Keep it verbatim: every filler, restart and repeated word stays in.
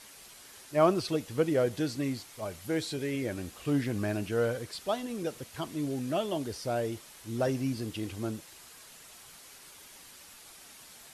Now, in this leaked video, Disney's Diversity and Inclusion Manager explaining that the company will no longer say, ladies and gentlemen,